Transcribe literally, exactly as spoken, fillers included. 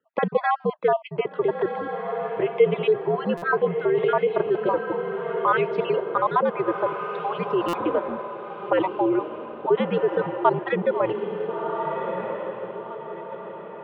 പത്തൊൻപതാം നൂറ്റാണ്ടിന്റെ തുടക്കത്തിൽ ബ്രിട്ടനിലെ ഭൂരിഭാഗം തൊഴിലാളി വർഗക്കാർക്കും ആഴ്ചയിൽ ആറ് ദിവസം ജോലി ചെയ്യേണ്ടി വന്നു. പലപ്പോഴും ഒരു ദിവസം പന്ത്രണ്ട് മണിക്കൂർ